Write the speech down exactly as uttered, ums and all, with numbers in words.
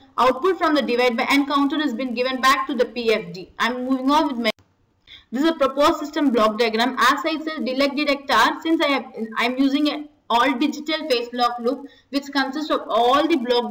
output from the divide by n counter has been given back to the P F D. I am moving on with my. This is a proposed system block diagram. As I said, delay detector, since I have I am using an all digital phase lock loop which consists of all the block